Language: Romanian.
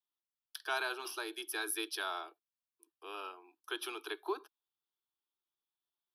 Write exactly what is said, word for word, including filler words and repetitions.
care a ajuns la ediția zecea uh, Crăciunul trecut.